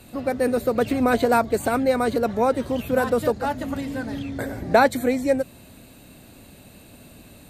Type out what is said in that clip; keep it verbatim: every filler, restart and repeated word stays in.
करते हैं दोस्तों। बछड़ी माशाल्लाह आपके सामने है, माशाल्लाह बहुत ही खूबसूरत दोस्तों, डच फ्रीजियन